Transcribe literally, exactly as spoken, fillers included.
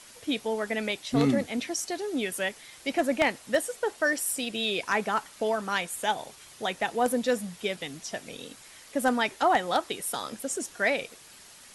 people were going to make children mm. interested in music, because again, this is the first C D I got for myself. Like, that wasn't just given to me, because I'm like, oh, I love these songs, this is great.